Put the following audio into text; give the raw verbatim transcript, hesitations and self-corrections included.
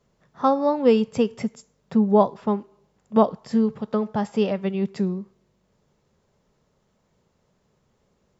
how long will it take to to walk from walk to Potong Pasir Avenue two